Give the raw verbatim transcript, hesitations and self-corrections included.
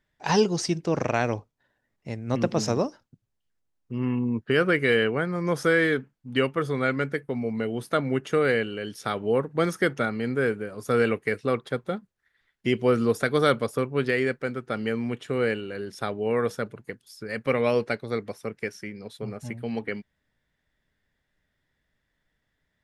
Algo siento raro. Eh, ¿No te ha Ujú. pasado? Mm, fíjate que, bueno, no sé, yo personalmente como me gusta mucho el, el sabor, bueno, es que también de, de, o sea, de lo que es la horchata, y pues los tacos al pastor, pues ya ahí depende también mucho el, el sabor, o sea, porque pues he probado tacos al pastor que sí, no son así Ujú. como que